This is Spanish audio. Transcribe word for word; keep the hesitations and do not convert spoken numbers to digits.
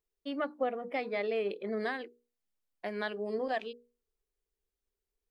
Y me acuerdo que a ella le, en una, en algún lugar